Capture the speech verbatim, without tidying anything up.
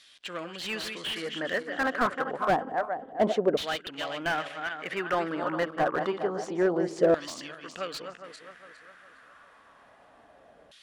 Jerome was useful, she admitted, and a comfortable friend, and she would have liked him well enough if he would only omit that ridiculous yearly ceremony of proposal.